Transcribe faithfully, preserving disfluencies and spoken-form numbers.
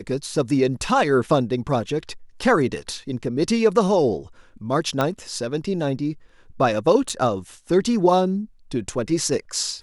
Delegates of the entire funding project carried it in Committee of the Whole, March ninth, seventeen ninety, by a vote of thirty-one to twenty-six.